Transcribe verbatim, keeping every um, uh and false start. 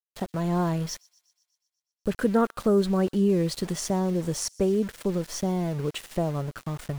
shut my eyes, but could not close my ears to the sound of the spadeful of sand which fell on the coffin.